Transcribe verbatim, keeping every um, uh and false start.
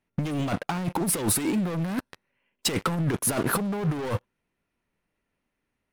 nhưng mặt ai cũng rầu rĩ ngơ ngác. Trẻ con được dặn không nô đùa,